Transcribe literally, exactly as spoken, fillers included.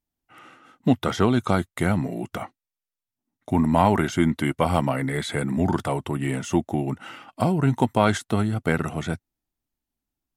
Mutta se oli kaikkea muuta. Kun Mauri syntyi pahamaineeseen murtautujien sukuun, aurinko paistoi ja perhoset